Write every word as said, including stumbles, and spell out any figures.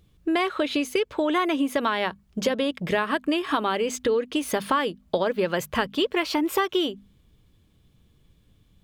मैं खुशी से फूला नहीं समाया जब एक ग्राहक ने हमारे स्टोर की सफाई और व्यवस्था की प्रशंसा की।